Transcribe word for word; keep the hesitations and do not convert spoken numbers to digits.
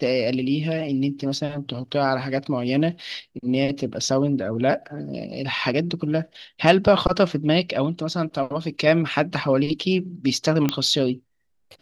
تقلليها ان انت مثلا تحطيها على حاجات معينه ان هي تبقى ساوند او لا، آه، الحاجات دي كلها. هل بقى خطر في دماغك او انت مثلا تعرفي كام حد حواليكي بيستخدم الخاصيه دي؟